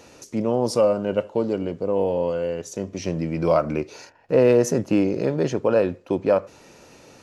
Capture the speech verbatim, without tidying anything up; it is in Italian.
spinosa nel raccoglierli, però è semplice individuarli. E senti, e invece qual è il tuo piatto